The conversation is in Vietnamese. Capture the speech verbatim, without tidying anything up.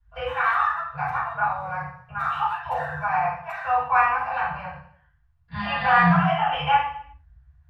Tim nó lại bắt đầu là nó hấp thụ và các cơ quan nó sẽ làm việc. Thì bà có thấy nó bị đau